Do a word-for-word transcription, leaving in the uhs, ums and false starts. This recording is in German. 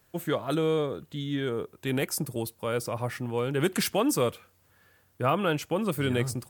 für alle, die den nächsten Trostpreis erhaschen wollen. Der wird gesponsert. Wir haben einen Sponsor für den ja. nächsten